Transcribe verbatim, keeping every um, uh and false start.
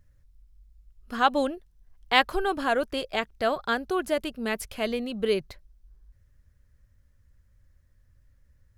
ভাবুন, এখনও ভারতে একটাও আন্তর্জাতিক ম্যাচ খেলেনি ব্রেট।